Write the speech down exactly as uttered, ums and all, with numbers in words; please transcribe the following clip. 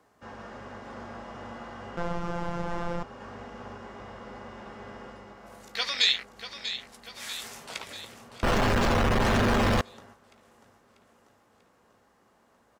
Cover me! Cover me! Cover me! Cover me!